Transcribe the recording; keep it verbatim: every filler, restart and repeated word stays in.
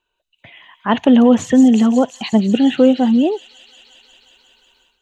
عارفة اللي هو السن اللي هو إحنا كبرنا شوية فاهمين؟